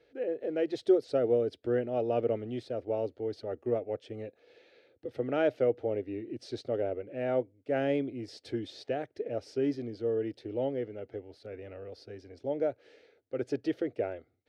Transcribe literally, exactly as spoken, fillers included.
and they just do it so well. It's brilliant. I love it. I'm a New South Wales boy, so I grew up watching it. But from an A F L point of view, it's just not going to happen. Our game is too stacked. Our season is already too long, even though people say the N R L season is longer. But it's a different game.